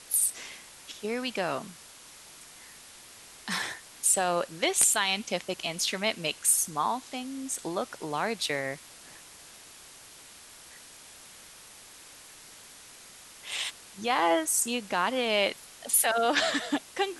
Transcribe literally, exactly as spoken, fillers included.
Here we go. So this scientific instrument makes small things look larger. Yes, you got it. So,